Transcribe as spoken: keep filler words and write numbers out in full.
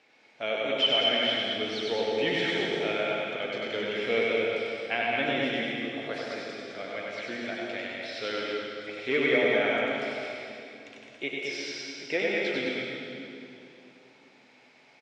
Uh, which I mentioned was rather beautiful, uh, but I didn't go any further, and many of you requested that I went through that game, so here we are now. It's a game between